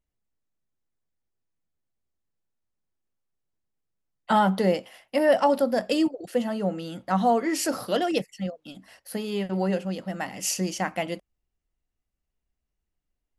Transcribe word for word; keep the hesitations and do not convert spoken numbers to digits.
啊，对，因为澳洲的 A 五非常有名，然后日式和牛也非常有名，所以我有时候也会买来吃一下，感觉